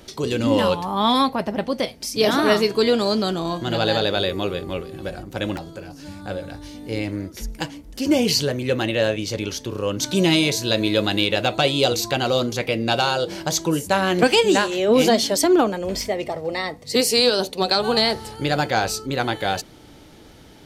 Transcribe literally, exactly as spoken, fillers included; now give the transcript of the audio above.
Collonut. No, quanta prepotència. Ja s'hauràs dit collonut, no, no. Bueno, vale, vale, vale, molt bé, molt bé. A veure, en farem una altra. A veure, eh, ah, quina és la millor manera de digerir els torrons? Quina és la millor manera de pair els canelons aquest Nadal, escoltant... Però què la... dius? Eh? Això sembla un anunci de bicarbonat. Sí, sí, o d'estomacar el bonet. Mira'm a cas, mira'm a cas.